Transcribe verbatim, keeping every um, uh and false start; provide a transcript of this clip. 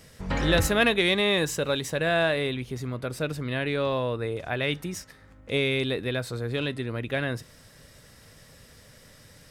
La semana que viene se realizará el vigésimo tercer seminario de ALAITIS, eh, de la Asociación Latinoamericana